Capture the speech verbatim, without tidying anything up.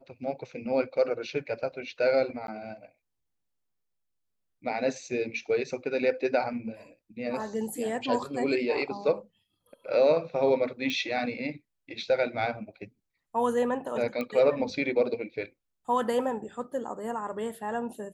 في موقف ان هو يقرر الشركه بتاعته يشتغل مع مع ناس مش كويسه وكده، اللي هي بتدعم ان هي مع ناس يعني جنسيات مش عايزين نقول هي مختلفة ايه اه. بالظبط. اه فهو مرضيش يعني ايه يشتغل معاهم وكده. هو زي ما انت قلت، هو فكان قرار دايما مصيري برضه في الفيلم. هو دايما بيحط القضية العربية فعلا في